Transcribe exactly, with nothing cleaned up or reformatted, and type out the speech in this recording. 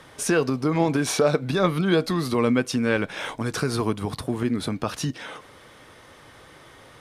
De demander ça. Bienvenue à tous dans la matinale. On est très heureux de vous retrouver. Nous sommes partis